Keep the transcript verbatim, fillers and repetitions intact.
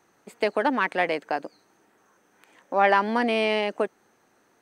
ఇస్తే కూడా మాట్లాడేది కాదు. వాళ్ళ అమ్మని